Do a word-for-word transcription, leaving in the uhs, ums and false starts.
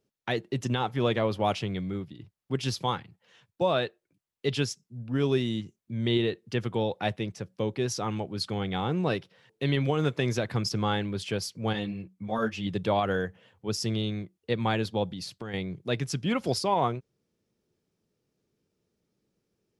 I it did not feel like I was watching a movie, which is fine. But it just really made it difficult, I think, to focus on what was going on. Like, I mean, one of the things that comes to mind was just when Margie, the daughter, was singing It Might As Well Be Spring. Like, it's a beautiful song.